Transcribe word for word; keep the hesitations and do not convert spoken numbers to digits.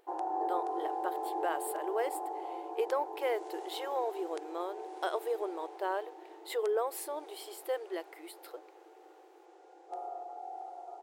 dans la partie basse à l'ouest et d'enquêtes géo-environnementales sur l'ensemble du système lacustre